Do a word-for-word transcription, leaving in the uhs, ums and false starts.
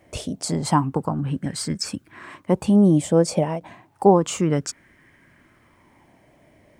体制上不公平的事情。可听你说起来，过去的